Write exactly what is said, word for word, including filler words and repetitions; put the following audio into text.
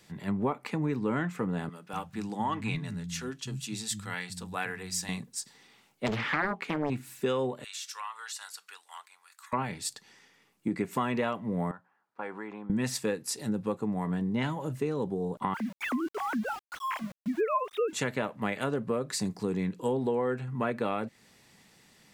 And what can we learn from them about belonging in the Church of Jesus Christ of Latter-day Saints? And how can we feel a stronger sense of belonging with Christ? You can find out more by reading Misfits in the Book of Mormon, now available on. Check out my other books, including O Lord, My God,